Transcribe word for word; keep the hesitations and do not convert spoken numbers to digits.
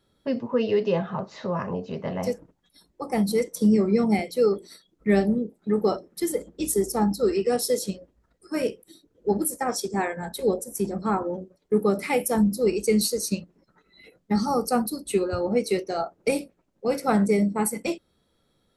会不会有点好处啊？你觉得就嘞？我感觉挺有用诶，就人如果就是一直专注于一个事情，会我不知道其他人啊，就我自己的话，我如果太专注于一件事情，然后专注久了，我会觉得，诶，我会突然间发现，诶，